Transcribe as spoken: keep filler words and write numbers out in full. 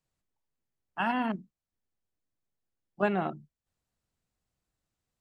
Ah, bueno,